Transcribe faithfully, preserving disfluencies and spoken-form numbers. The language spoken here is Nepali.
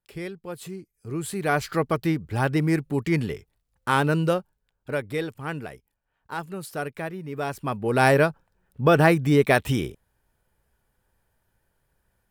खेलपछि रुसी राष्ट्रपति भ्लादिमिर पुटिनले आनन्द र गेलफान्डलाई आफ्नो सरकारी निवासमा बोलाएर बधाई दिएका थिए।